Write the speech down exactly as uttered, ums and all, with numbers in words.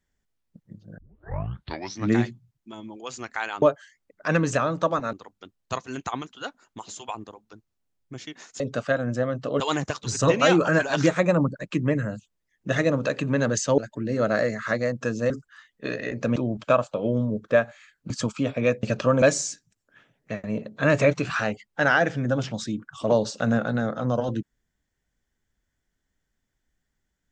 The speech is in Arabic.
ترى وزنك ليه؟ عالي، ما ما وزنك عالي عند و... انا مش زعلان طبعا عن... عند ربنا. تعرف اللي انت عملته ده محسوب عند ربنا، ماشي؟ انت فعلا زي ما انت قلت. لو انا هتاخده في بالظبط، الدنيا ايوه، او في انا دي الاخره. حاجه انا متاكد منها. دي حاجه انا متاكد منها، بس هو لا كليه ولا اي حاجه. انت زي آه، انت مش- وبتعرف تعوم وبتاع، بس وفي حاجات ميكاترونيك بس. يعني انا تعبت في حاجه، انا عارف ان ده مش نصيبي، خلاص انا انا انا راضي.